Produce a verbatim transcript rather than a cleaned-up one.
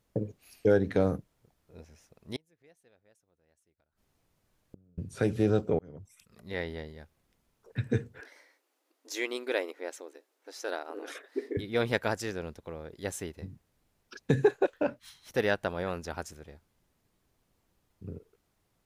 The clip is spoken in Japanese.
割りか、そうそうそう。人数増やせば増やすほど安いか最低だと思います。ら。いやいやいや。じゅうにんぐらいに増やそうぜ。そしたら、あの、よんひゃくはちじゅうドルのところ安いで。ひとり頭よんじゅうはちドルや。